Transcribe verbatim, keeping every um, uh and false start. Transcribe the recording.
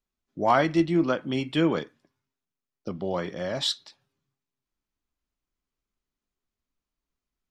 "Why did you let me do it?" the boy asked.